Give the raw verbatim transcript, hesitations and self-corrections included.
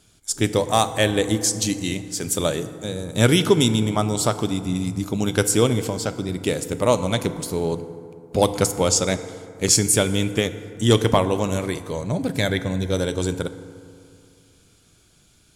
scritto A L X G E senza la E. Eh, Enrico mi, mi manda un sacco di, di, di comunicazioni, mi fa un sacco di richieste, però non è che questo podcast può essere essenzialmente io che parlo con Enrico, non perché Enrico non dica delle cose interessanti.